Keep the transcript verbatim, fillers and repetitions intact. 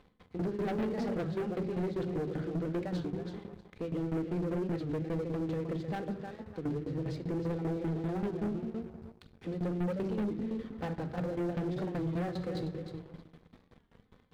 Indudablemente esa aproximación que tiene esos otros ejemplos de caso, que yo me pido una especie de concha de cristal, donde desde las siete de la mañana trabajo, meto un boletín para tratar de ayudar a mis compañeras que sí,